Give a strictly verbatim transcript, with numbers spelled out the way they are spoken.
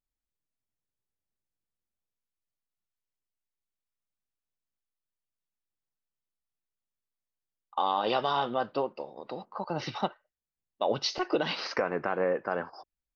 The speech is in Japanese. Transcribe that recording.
ああ、いや、まあ、まあ、ど、ど、どこかな。まあ、まあ、落ちたくないですからね、誰、誰も。